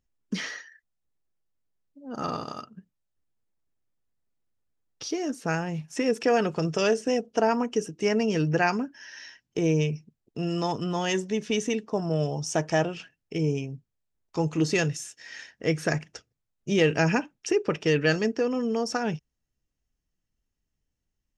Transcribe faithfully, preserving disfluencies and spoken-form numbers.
Ah, quién sabe. Sí, es que bueno, con todo ese trama que se tiene y el drama, eh, no, no es difícil como sacar eh, conclusiones. Exacto. Y el, ajá, sí, porque realmente uno no sabe.